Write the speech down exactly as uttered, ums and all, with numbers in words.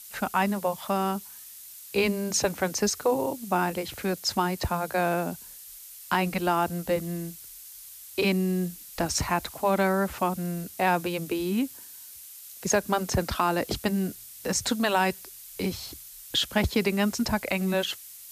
für eine Woche in San Francisco, weil ich für zwei Tage eingeladen bin in das Headquarter von Airbnb. Wie sagt man, Zentrale? Ich bin, es tut mir leid, ich spreche den ganzen Tag Englisch,